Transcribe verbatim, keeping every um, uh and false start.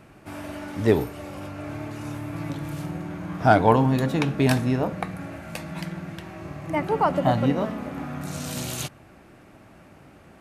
দেব। হ্যাঁ গরম হয়ে গেছে, একটু পেঁয়াজ দিয়ে দাও। দেখো কতটা দিয়ে দাও।